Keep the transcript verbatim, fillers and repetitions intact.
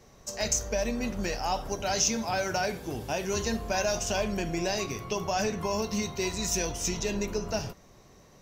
Experiment में आप potassium iodide को हाइड्रोजन पेरोक्साइड में मिलाएंगे तो बाहर बहुत ही तेजी से ऑक्सीजन निकलता है।